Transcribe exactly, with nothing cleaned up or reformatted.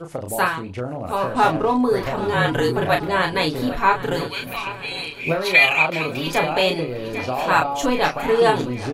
สร้างขอความร่วมมือทำงานหรือปฏิบัติงานในที่พักหรือที่จำเป็นขับช่วยดับเครื่อง